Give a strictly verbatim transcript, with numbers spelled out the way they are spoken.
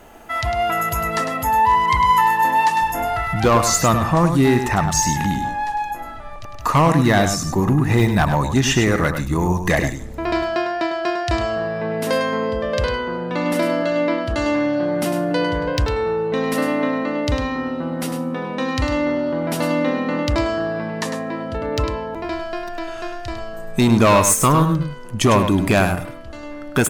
داستان‌های تمثیلی، کاری از گروه نمایش رادیو دری. این داستان جادوگر،